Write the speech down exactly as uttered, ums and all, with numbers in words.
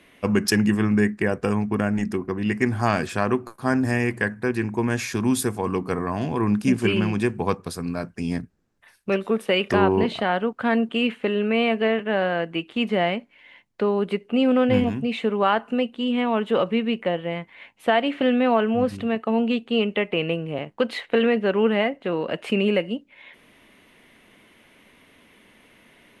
अब बच्चन की फिल्म देख के आता हूँ पुरानी तो कभी, लेकिन हाँ शाहरुख खान है एक एक्टर जिनको मैं शुरू से फॉलो कर रहा हूँ और उनकी जी, फिल्में मुझे बहुत पसंद आती हैं। बिल्कुल सही तो कहा आपने। शाहरुख खान की फिल्में अगर अ, देखी जाए तो जितनी उन्होंने हम्म। अपनी शुरुआत में की हैं और जो अभी भी कर रहे हैं, सारी फिल्में ऑलमोस्ट जी। मैं कहूंगी कि इंटरटेनिंग है। कुछ फिल्में जरूर है जो अच्छी नहीं लगी।